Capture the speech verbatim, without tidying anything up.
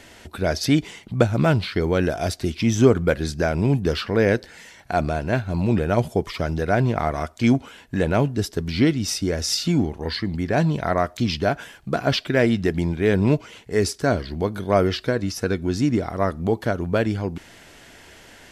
دموکراسی بە هەمان شێوە لە ئاستێکی زۆر بەرزدان و دەشڵێت ئەمانە هەموو لەناو خۆپیشاندەرانی عراقی و لەناو دەستەبژێری سیاسی و ڕۆشنبیرانی عراقیشدا بە ئاشکرایی دەبینرێن و ئێستاژ وەک ڕاوێژکاری سەرۆکوەزیری عراق بۆ کاروباری هەڵبژاردن